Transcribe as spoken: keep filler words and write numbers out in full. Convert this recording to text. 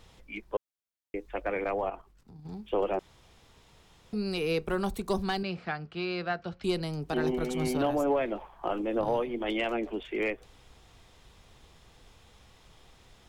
y poder sacar el agua uh-huh. sobrante. Eh, ¿Pronósticos manejan? ¿Qué datos tienen para las próximas horas? No muy buenos, al menos uh-huh. hoy y mañana inclusive